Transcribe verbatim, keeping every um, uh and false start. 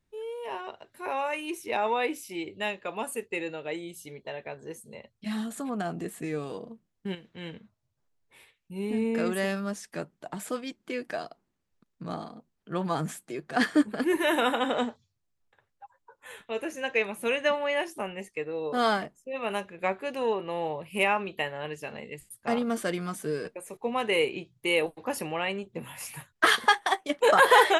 いや、可愛いし、淡いし、なんか混ぜてるのがいいし、みたいな感じですね。いやー、そうなんですよ。うんうん。なんかええそ 羨ましかった。遊びっていうか、まあ、ロマンスっていうか。私なんか今それで思い出したんですけど、はい。そういえばなんか学童の部屋みたいなのあるじゃないですか。あります、あります。なんかそこまで行ってお菓子もらいに行ってました。やっぱ、